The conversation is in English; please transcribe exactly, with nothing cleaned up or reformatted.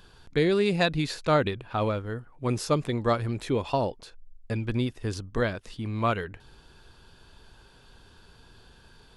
Barely had he started, however, when something brought him to a halt, and beneath his breath he muttered,